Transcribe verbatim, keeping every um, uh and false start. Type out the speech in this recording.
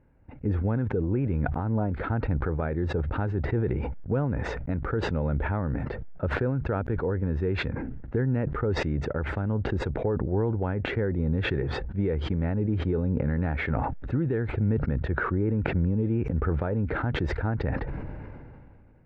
is one of the leading online content providers of positivity, wellness, and personal empowerment. A philanthropic organization, their net proceeds are funneled to support worldwide charity initiatives via Humanity Healing International. Through their commitment to creating community and providing conscious content,